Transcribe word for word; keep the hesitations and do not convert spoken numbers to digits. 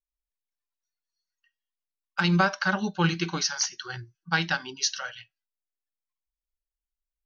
Hainbat kargu politiko izan zituen, baita ministro ere.